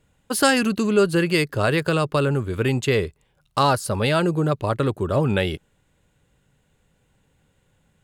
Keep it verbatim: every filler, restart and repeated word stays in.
వ్యవసాయ ఋతువులో జరిగే కార్యకలాపాలను వివరించే ఆ సమయానుగుణ పాటలు కూడా ఉన్నాయి.